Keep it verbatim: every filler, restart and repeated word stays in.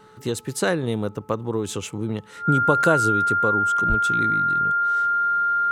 Я специально им это подбросил, чтобы вы мне не показываете по русскому телевидению.